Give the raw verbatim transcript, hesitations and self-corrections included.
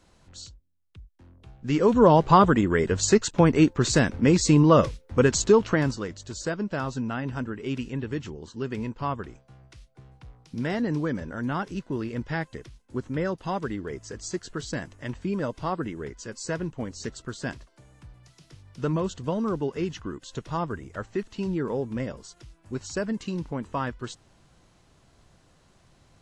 The overall poverty rate of six point eight percent may seem low, but it still translates to seven thousand nine hundred eighty individuals living in poverty. Men and women are not equally impacted, with male poverty rates at six percent and female poverty rates at seven point six percent. The most vulnerable age groups to poverty are fifteen-year-old males, with seventeen point five percent.